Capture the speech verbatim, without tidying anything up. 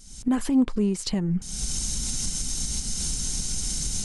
Nothing pleased him.